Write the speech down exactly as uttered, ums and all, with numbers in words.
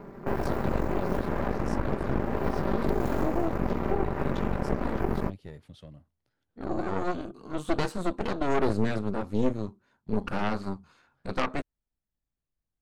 Como é que é que funciona? Eu, eu sou dessas operadoras mesmo, da Vivo, no caso. Eu tava